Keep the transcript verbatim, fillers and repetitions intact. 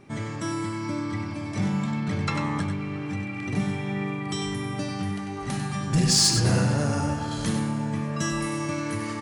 This love